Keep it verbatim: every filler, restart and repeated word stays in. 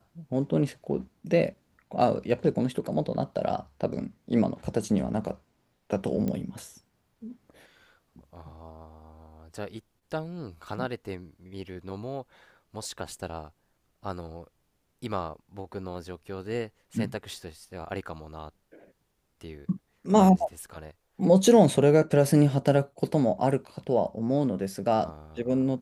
本当にそこで、あ、やっぱりこの人かもとなったら、多分今の形にはなかったと思います。ああ、じゃあ一旦離れてみるのも、もしかしたら、あの、今僕の状況で選うん。択肢としてはありかもなっていうまあ、感じですかね。もちろんそれがプラスに働くこともあるかとは思うのですが、自あ分の